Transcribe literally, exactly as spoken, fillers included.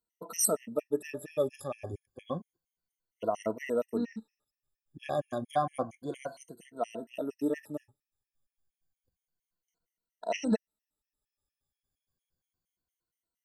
وكسر الضغط بتاعي فيها ويدخل عليه. تمام؟ العربية ده كله لا أنا جامعة بيجي لحد تكتب عليك قال له دي رسمة